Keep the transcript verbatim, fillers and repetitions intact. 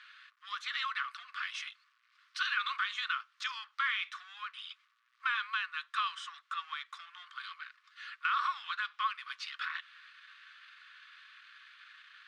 我今天有两通盘讯，这两通盘讯呢，就拜托你慢慢的告诉各位空中朋友们，然后我再帮你们解盘。